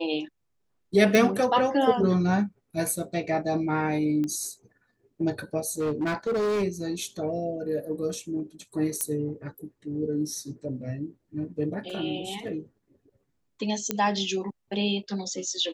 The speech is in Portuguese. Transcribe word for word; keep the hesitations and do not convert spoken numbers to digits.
É, E é bem o que muito eu procuro, bacana. né? Essa pegada mais, como é que eu posso dizer? Natureza, história. Eu gosto muito de conhecer a cultura em si também. Né? Bem bacana, É, gostei. tem a cidade de Ouro Preto, não sei se já